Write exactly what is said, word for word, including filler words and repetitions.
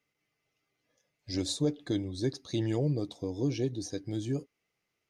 Je souhaite que nous exprimions notre rejet de cette mesure.